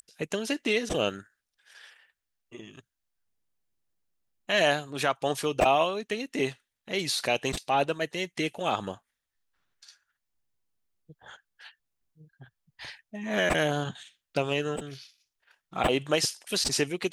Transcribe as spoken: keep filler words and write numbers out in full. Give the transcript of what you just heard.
Aí tem uns E Tês, mano. E- É, no Japão feudal e tem E Tê. É isso, cara. Tem espada, mas tem E Tê com arma. É, também não. Aí, mas, tipo assim, você viu que